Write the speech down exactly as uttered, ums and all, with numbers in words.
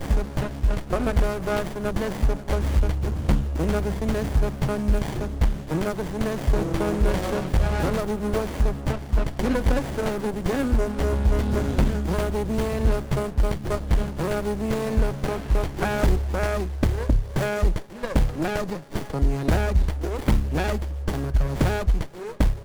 Mama no God, and I bless the person. I'm not gonna mess up on us. I'm not gonna mess up on us. I'm not gonna watch up. In the best of the game, no, no, no, no. Why did we end up on top? Why did we end up on top? Ow, ow, ow. Loud, for me, I like, like, I'm not gonna